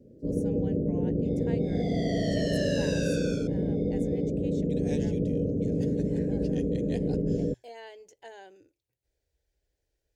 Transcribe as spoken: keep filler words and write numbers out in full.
Well, someone brought a tiger to his class um, as an education you know, program. As you do, yeah. Okay. Yeah. And um,